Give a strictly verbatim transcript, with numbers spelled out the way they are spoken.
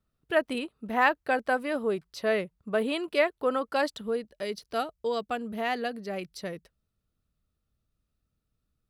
प्रति भायक कर्तव्य होइत छै, बहिनकेँ कोनो कष्ट होइत अछि तँ ओ अपन भाय लग जाइत छथि।